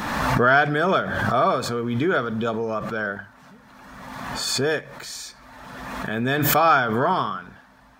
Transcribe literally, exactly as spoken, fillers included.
Brad Miller. Oh, so we do have a double up there. Six. And then five. Ron.